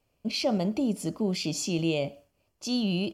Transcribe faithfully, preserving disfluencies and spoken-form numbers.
射门弟子故事系列，基于